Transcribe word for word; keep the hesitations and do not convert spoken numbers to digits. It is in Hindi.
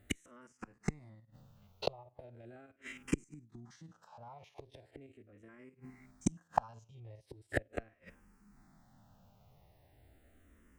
सांस भरते हैं तो आपका गला किसी दूषित खराश को चखने के बजाय ताजगी महसूस करता है।